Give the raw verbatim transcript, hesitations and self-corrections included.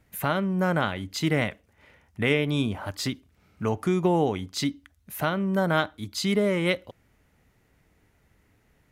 さんなないちゼロ ゼロにはち ろくごいち さんなないちゼロへ